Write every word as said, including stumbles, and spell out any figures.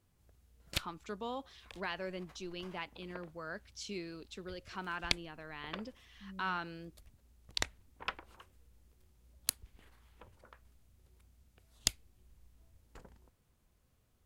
comfortable rather than doing that inner work to to really come out on the other end. Mm-hmm. um